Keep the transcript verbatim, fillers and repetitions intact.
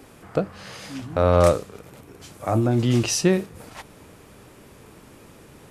да. Андан кийинкиси